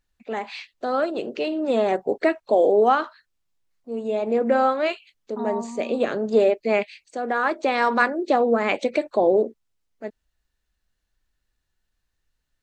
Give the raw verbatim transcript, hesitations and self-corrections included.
hoặc là tới những cái nhà của các cụ á, người già neo đơn ấy, tụi Ồ, mình sẽ dọn dẹp nè, sau đó trao bánh trao quà cho các cụ.